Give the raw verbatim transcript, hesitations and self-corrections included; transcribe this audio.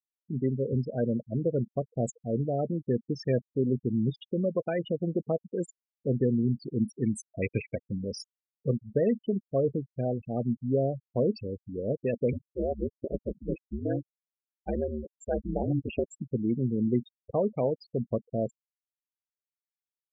indem wir uns einen anderen Podcast einladen, der bisher völlig in Nichtstimme-Bereicherung gepartet ist und der nun zu uns ins Haifisch muss. Und welchen Teufelskerl haben wir heute hier, der denkt, er wüsste etwas über Spiele? Einen seit langem geschätzten Kollegen, nämlich Paul Kautz vom Podcast